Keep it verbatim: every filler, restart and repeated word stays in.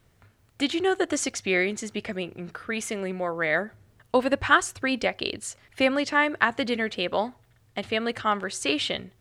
Did you know that this experience is becoming increasingly more rare? Over the past three decades, family time at the dinner table and family conversation